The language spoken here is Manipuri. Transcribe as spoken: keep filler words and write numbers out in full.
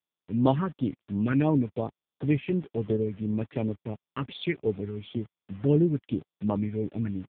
ꯃꯍꯥꯛꯀꯤ ꯃꯅꯥꯎꯅꯨꯄꯥ ꯀ꯭ꯔꯤꯁꯟ ꯑꯣꯕꯦꯔꯣꯏꯒꯤ ꯃꯆꯥꯅꯨꯄꯥ ꯑꯛꯁꯦ ꯑꯣꯕꯦꯔꯣꯏꯁꯨ ꯕꯣꯂꯤꯋꯨꯗꯀꯤ ꯃꯃꯤꯔꯣꯏ ꯑꯃꯅꯤ꯫